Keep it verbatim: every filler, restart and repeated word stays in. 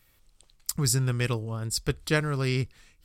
was in the middle ones, but generally